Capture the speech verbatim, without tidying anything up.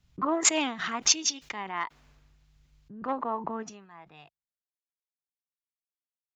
午前はちじから午後ごじまで。